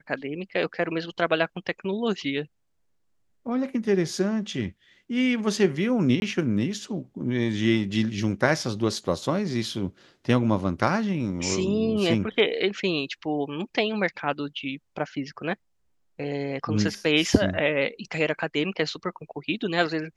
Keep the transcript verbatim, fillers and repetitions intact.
acadêmica, eu quero mesmo trabalhar com tecnologia. Olha que interessante. E você viu um nicho nisso, eh, de, de juntar essas duas situações? Isso tem alguma vantagem? Ou- Sim, é Sim. porque, enfim, tipo, não tem um mercado de para físico, né? É, quando Hum, você pensa Sim. é, em carreira acadêmica, é super concorrido, né? Às vezes